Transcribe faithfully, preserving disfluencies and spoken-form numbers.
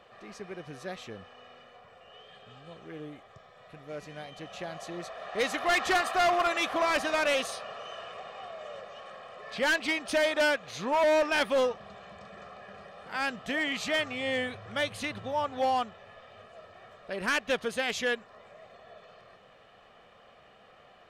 decent bit of possession. Not really converting that into chances. Here's a great chance though, what an equaliser that is! Tianjin Teda draw level, and Du Zhenyu makes it one one. They'd had the possession,